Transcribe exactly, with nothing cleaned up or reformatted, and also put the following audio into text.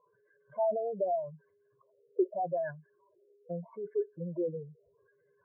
Follow down, pita down, and seafood linguine.